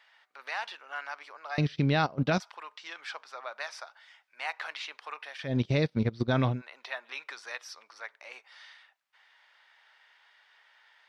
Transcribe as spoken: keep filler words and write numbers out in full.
bewertet und dann habe ich unten reingeschrieben, ja, und das Produkt hier im Shop ist aber besser. Mehr könnte ich dem Produkthersteller nicht helfen. Ich habe sogar noch einen internen Link gesetzt und gesagt, ey,